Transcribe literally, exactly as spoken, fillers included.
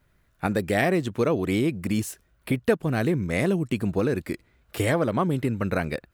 அந்த கேரேஜ் பூரா ஒரே கிரீஸ், கிட்ட போனாலே மேல ஒட்டிக்கும் போல இருக்கு, கேவலமா மெயின்டைன் பண்றாங்க.